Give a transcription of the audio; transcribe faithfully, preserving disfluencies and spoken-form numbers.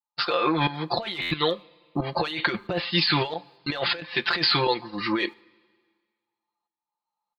Vous, vous croyez que non, ou vous croyez que pas si souvent, mais en fait c'est très souvent que vous jouez.